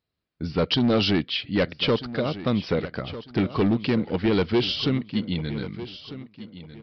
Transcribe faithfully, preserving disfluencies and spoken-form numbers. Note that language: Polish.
Zaczyna żyć jak ciotka tancerka, tylko lukiem o wiele wyższym i innym.